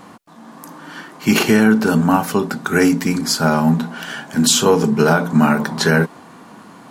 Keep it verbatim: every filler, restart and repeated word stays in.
He heard a muffled grating sound and saw the black mark jerk